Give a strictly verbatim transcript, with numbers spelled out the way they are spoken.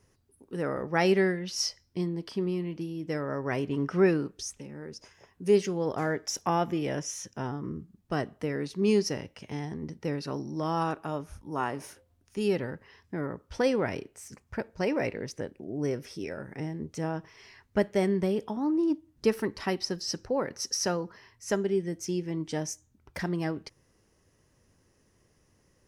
there are writers in the community, there are writing groups, there's visual arts, obvious, um, but there's music, and there's a lot of live theater. There are playwrights, playwriters that live here, and uh, but then they all need different types of supports. So somebody that's even just coming out